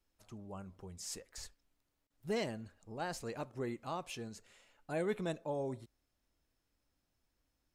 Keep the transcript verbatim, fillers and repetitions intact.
to one point six. Then, lastly, upgrade options. I recommend all